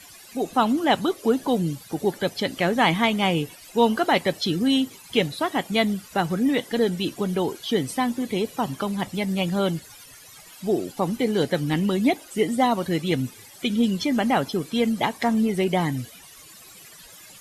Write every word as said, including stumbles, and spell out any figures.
Vụ phóng là bước cuối cùng của cuộc tập trận kéo dài hai ngày, gồm các bài tập chỉ huy, kiểm soát hạt nhân và huấn luyện các đơn vị quân đội chuyển sang tư thế phản công hạt nhân nhanh hơn. Vụ phóng tên lửa tầm ngắn mới nhất diễn ra vào thời điểm tình hình trên bán đảo Triều Tiên đã căng như dây đàn.